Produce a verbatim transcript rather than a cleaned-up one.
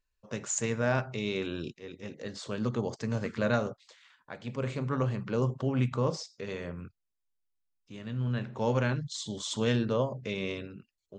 te exceda el, el- el- el sueldo que vos tengas declarado. Aquí, por ejemplo, los empleados públicos em, tienen una, cobran su sueldo en